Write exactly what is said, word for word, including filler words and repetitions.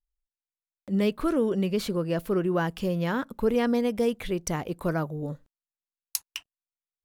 Naikuru nĩ gĩcigo gĩa bũrũri wa Kenya kũrĩa Menengai Crater ĩkoragwo.